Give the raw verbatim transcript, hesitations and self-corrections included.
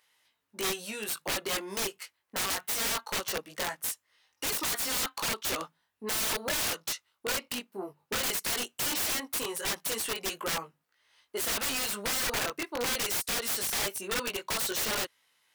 dey use or dem make na material culture be dat. Dis material culture na word wey pipu wey dey study ancient things and things wey dey ground dey sabi use well well. Pipu wey dey study society wey we dey call sociology